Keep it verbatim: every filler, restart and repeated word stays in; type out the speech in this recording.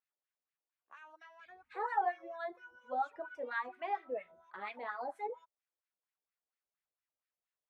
Hello everyone, welcome to Live Mandarin. I'm Allison.